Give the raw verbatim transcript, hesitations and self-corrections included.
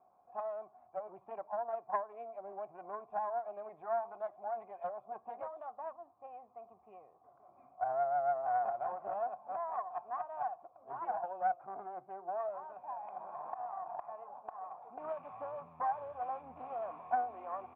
time, that we stayed up all night partying, and we went to the Moon Tower, and then we drove the next morning to get Aerosmith tickets? No, no, that was Dazed and Confused. Uh, that was us? No, not us. It'd be a whole lot cooler if it was. Okay. No, that is not. New episode Friday at eleven p m only on